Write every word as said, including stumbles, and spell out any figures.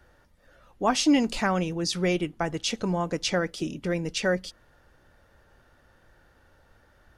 Washington County was raided by the Chickamauga Cherokee during the Cherokee